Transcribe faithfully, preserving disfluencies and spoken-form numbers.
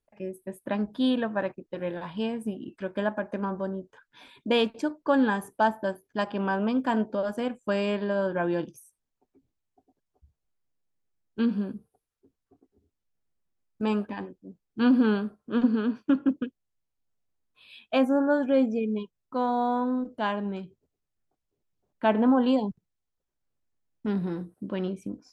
que estés tranquilo, para que te relajes y creo que es la parte más bonita. De hecho, con las pastas, la que más me encantó hacer fue los raviolis. Ujú, me encanta. Ujú, ujú. Esos los rellené con carne, carne molida. Ujú, buenísimos.